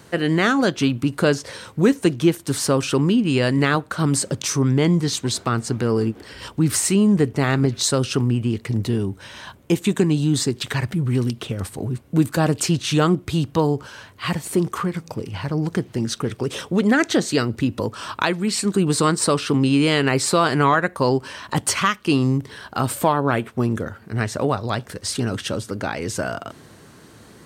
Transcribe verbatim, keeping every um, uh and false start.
That analogy, because with the gift of social media now comes a tremendous responsibility. We've seen the damage social media can do. If you're going to use it, you got to be really careful. We've, we've got to teach young people how to think critically, how to look at things critically. With not just young people. I recently was on social media and I saw an article attacking a far right winger, and I said, "Oh, I like this." You know, shows the guy is a